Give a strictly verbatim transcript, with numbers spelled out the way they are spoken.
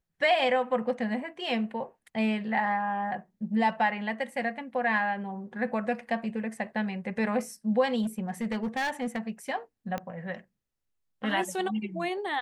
Pero por cuestiones de tiempo, eh, la, la paré en la tercera temporada, no recuerdo qué capítulo exactamente, pero es buenísima. Si te gusta la ciencia ficción, la puedes ver. Te la Ay, suena muy recomiendo. buena.